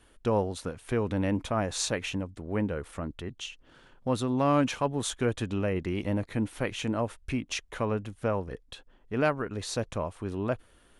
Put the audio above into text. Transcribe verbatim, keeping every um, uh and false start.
dolls that filled an entire section of the window frontage, was a large hobble-skirted lady in a confection of peach-coloured velvet, elaborately set off with leopard